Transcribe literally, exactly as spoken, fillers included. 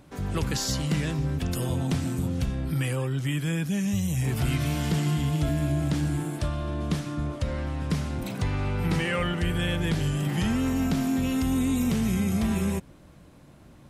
lo que siento, me olvidé de vivir, me olvidé de vivir.